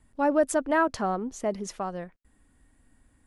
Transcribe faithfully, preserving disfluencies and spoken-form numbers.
"Why, what's up now, Tom?" said his father.